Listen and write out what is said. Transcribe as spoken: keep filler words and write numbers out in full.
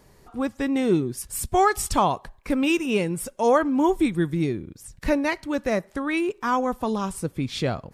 with the news, sports talk, comedians, or movie reviews. Connect with that three-hour philosophy show.